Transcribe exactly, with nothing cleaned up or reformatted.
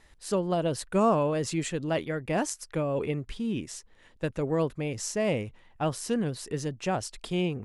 So let us go, as you should let your guests go, in peace, that the world may say, Alcinous is a just king.